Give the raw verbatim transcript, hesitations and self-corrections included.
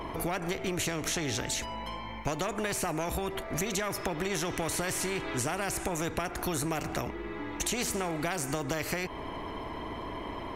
dokładnie im się przyjrzeć. Podobny samochód widział w pobliżu posesji zaraz po wypadku z Martą. Wcisnął gaz do dechy